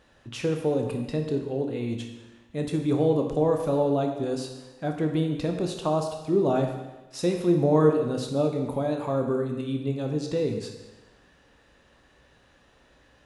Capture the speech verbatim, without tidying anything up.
a cheerful and contented old age, and to behold a poor fellow like this, after being tempest-tossed through life, safely moored in a snug and quiet harbor in the evening of his days.